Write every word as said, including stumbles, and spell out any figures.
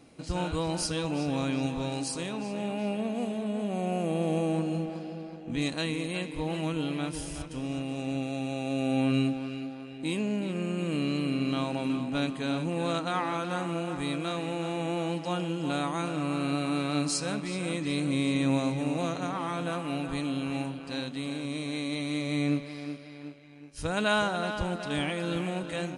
تبصر ويبصرون بأيكم المفتون إن ربك هو أعلم بمن ضل عن سبيله وهو أعلم بالمهتدين فلا تطع المكذبين